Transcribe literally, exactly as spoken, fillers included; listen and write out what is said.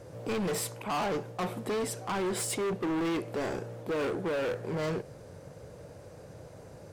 In spite of this, I still believe that there were many